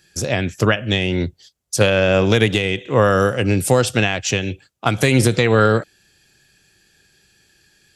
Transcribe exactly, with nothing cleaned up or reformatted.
and threatening to litigate or an enforcement action on things that they were